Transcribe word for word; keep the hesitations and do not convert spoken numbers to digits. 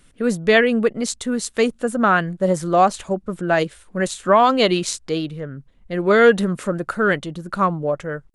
He was bearing witness to his faith as a man that has lost hope of life, when a strong eddy stayed him, and whirled him from the current into the calm water.